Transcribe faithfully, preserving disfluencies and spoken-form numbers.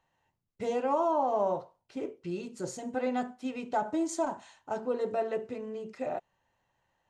Però che pizza, sempre in attività. Pensa a quelle belle penniche